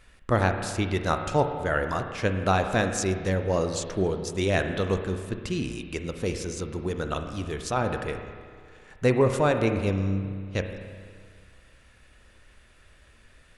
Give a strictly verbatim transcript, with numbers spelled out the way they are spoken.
Perhaps he did not talk very much, and I fancied there was, towards the end, a look of fatigue in the faces of the women on either side of him. They were finding him heavy.